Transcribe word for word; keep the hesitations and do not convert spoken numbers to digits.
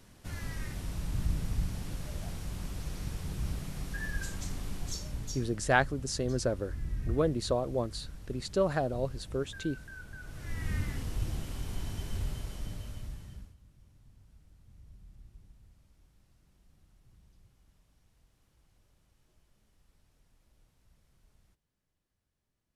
He was exactly the same as ever, and Wendy saw at once that he still had all his first teeth.